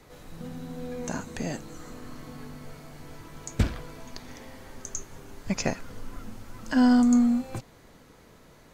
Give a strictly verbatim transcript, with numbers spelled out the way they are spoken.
that bit. Okay. Um...